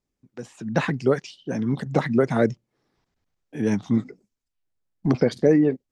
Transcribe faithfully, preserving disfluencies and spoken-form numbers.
بس بتضحك دلوقتي، يعني ممكن تضحك دلوقتي عادي. يعني أنت متخيل؟